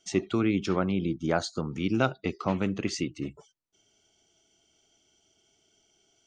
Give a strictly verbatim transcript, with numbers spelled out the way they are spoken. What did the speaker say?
settori giovanili di Aston Villa e Coventry City.